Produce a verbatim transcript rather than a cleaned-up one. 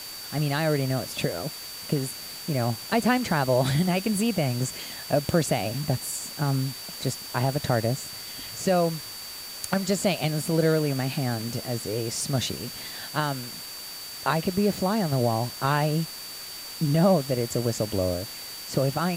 I mean, I already know it's true because, you know, I time travel and I can see things uh, per se. That's um, just, I have a TARDIS. So I'm just saying, and it's literally my hand as a smushy. Um, I could be a fly on the wall. I know that it's a whistleblower. So if I